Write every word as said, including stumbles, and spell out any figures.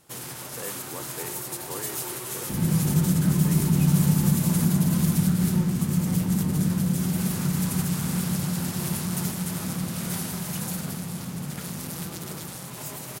Then one day Victoria